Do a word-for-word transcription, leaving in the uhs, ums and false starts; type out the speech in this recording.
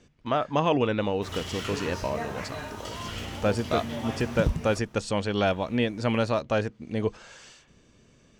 Mä, mä haluan enemmän uskoa, että se on tosi epäonninen sattuma. Tai sitten, mut sitten, tai sitten se on silleen, va, niin, semmoinen, tai sitten niinku,